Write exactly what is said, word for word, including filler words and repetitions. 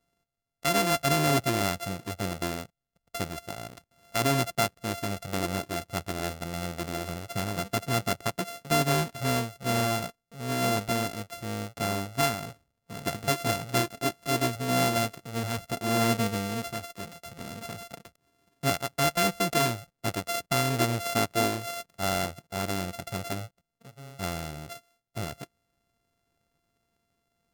I don't know, I don't know what the announcement is going to be for this live. I don't expect this thing to be remotely popular than any videos on the channel. Like, that's not my purpose. But I don't have the real ability to go live. It, it, it, it is more like you have to already be interested to be interested. Yeah, I, I, I think of like expanding circles of audience attention. Mm-hmm. Um, yeah.